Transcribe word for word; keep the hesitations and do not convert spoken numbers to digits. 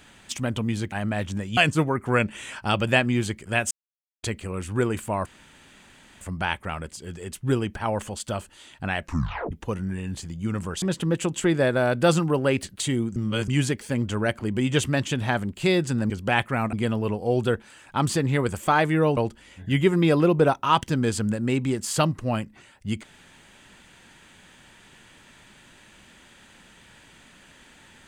instrumental music, I imagine that you kinds of work we're in, uh, but that music, that particular, is really far from background. It's it, it's really powerful stuff, and I appreciate putting it into the universe. Mister Mitcheltree, that uh, doesn't relate to the music thing directly, but you just mentioned having kids and then his background getting a little older. I'm sitting here with a five-year-old. You're giving me a little bit of optimism that maybe at some point you